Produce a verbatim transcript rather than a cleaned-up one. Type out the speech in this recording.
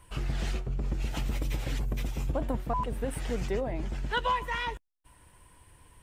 What the fuck is this kid doing? The voices!